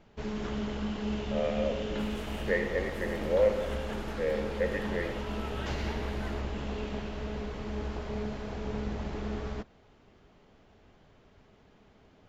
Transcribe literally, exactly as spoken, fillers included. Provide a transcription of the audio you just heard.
Uh, say anything you want and everything.